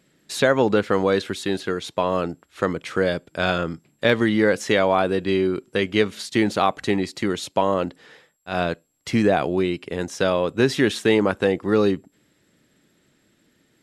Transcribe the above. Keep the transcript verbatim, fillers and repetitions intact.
several different ways for students to respond from a trip. Um, every year at C I Y, they do they give students opportunities to respond uh, to that week. And so this year's theme, I think, really